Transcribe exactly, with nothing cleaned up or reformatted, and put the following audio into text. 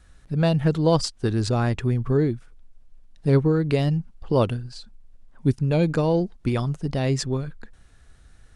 The men had lost the desire to improve. They were again plodders, with no goal beyond the day's work.